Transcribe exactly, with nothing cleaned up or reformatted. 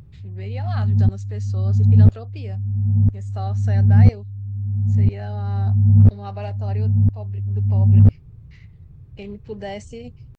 Viveria lá, ajudando as pessoas e filantropia. E só, só ia dar eu. Seria uma- um laboratório pobre- do pobre. Quem me pudesse